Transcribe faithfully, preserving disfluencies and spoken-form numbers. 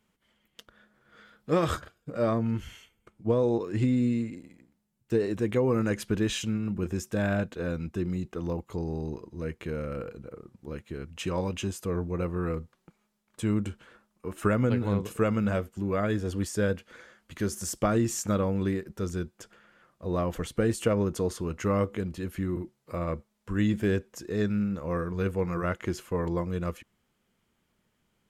Ugh. Um. Well, he they they go on an expedition with his dad, and they meet a local like uh like a geologist or whatever, a dude, Fremen, like, and Fremen have blue eyes, as we said, because the spice, not only does it allow for space travel, it's also a drug, and if you uh breathe it in or live on Arrakis for long enough,